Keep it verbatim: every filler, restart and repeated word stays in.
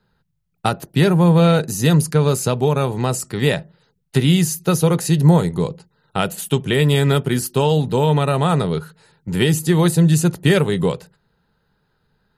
От Первого Земского собора в Москве, триста сорок седьмой год. От вступления на престол дома Романовых, двести восемьдесят первый год.